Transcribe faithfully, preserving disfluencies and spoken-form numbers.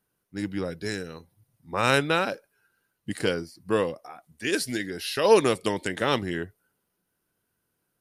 nigga be like, damn, mine not? Because, bro, I, this nigga sure enough don't think I'm here.